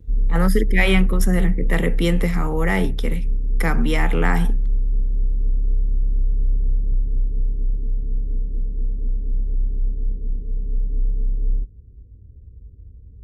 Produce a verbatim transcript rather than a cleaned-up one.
A no ser que hayan cosas de las que te arrepientes ahora y quieres cambiarlas.